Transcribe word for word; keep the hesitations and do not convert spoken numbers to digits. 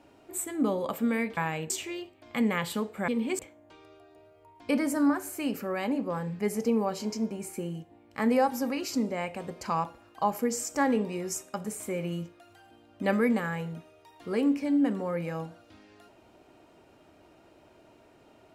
symbol of American history and national pride in history. It is a must-see for anyone visiting Washington, D C, and the observation deck at the top offers stunning views of the city. Number nine. Lincoln Memorial.